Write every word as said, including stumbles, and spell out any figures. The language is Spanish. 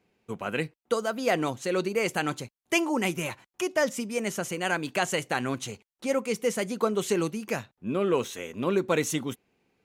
¿Tu padre? Todavía no, se lo diré esta noche. Tengo una idea. ¿Qué tal si vienes a cenar a mi casa esta noche? Quiero que estés allí cuando se lo diga. No lo sé, no le parecí gustar.